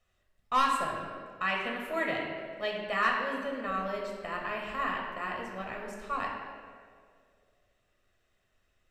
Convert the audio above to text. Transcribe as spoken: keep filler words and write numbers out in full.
Awesome, I can afford it. Like, that was the knowledge that I had. That is what I was taught.